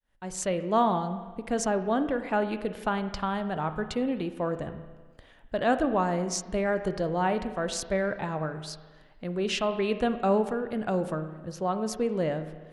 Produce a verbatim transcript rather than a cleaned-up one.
I say long because I wonder how you could find time and opportunity for them. But otherwise, they are the delight of our spare hours, and we shall read them over and over as long as we live,